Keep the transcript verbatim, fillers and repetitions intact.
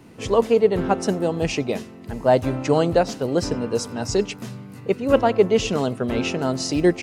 It's located in Hudsonville, Michigan. I'm glad you've joined us to listen to this message. If you would like additional information on Cedar Church,